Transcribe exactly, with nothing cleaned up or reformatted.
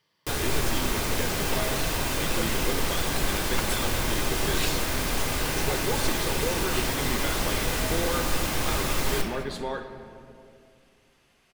Marcus Smart.